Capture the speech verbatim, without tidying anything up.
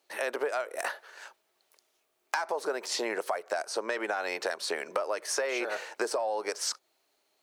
And, uh, yeah. Apple's going to continue to fight that, so maybe not anytime soon. But like, say sure. this all gets